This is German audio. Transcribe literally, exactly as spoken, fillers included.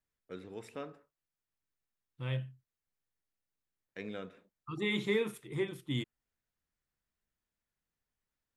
Also Russland, Nein. England, Also ich hilf, hilf dir.